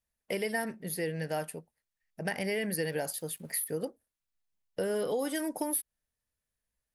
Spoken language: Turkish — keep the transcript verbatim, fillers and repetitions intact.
L L M üzerine daha çok. Ya ben L L M üzerine biraz çalışmak istiyordum. Ee, o hocanın konusu